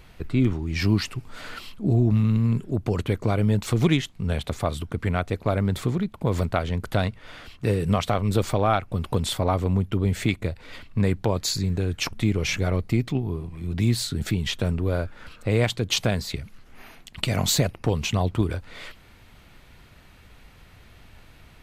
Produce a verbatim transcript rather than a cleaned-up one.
ativo e justo, o, o Porto é claramente favorito, nesta fase do campeonato é claramente favorito, com a vantagem que tem. Eh, nós estávamos a falar, quando, quando se falava muito do Benfica, na hipótese de ainda discutir ou chegar ao título, eu disse, enfim, estando a, a esta distância, que eram sete pontos na altura,